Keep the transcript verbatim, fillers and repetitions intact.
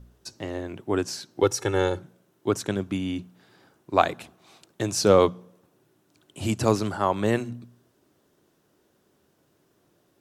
and what it's what's gonna what's gonna be like. And so he tells them how men